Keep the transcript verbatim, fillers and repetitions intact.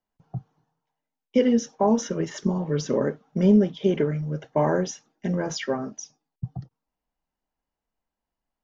It is also a small resort, mainly catering with bars and restaurants.